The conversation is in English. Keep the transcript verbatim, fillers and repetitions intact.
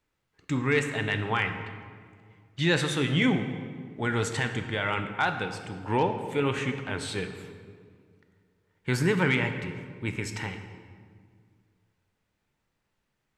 to rest and unwind. Jesus also knew when it was time to be around others to grow, fellowship, and serve. He was never reactive with his time.